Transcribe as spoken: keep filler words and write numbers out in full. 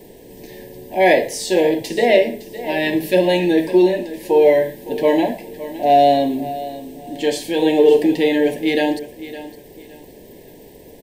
Alright, so today I am filling the coolant for the Tormek. Um, just filling a little container with eight ounce